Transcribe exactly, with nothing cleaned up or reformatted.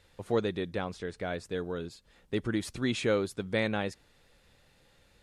before they did Downstairs Guys, there was they produced three shows: the Van Nuys